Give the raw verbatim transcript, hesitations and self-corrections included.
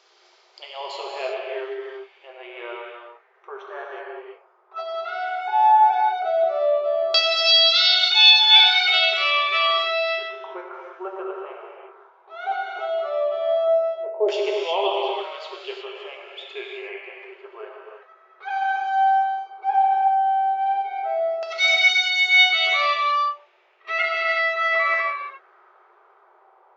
And you also have it here in the uh, first ending. Just a quick flick of the finger. Of course, you can do all of these ornaments with different fingers too. You know, you can, you can play with it.